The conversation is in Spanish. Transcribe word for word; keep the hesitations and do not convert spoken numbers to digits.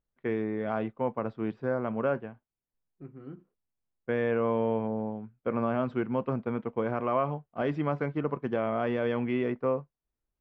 que hay como para subirse a la muralla, Ujú. pero, pero no dejan subir motos, entonces me tocó dejarla abajo. Ahí sí más tranquilo porque ya ahí había un guía y todo.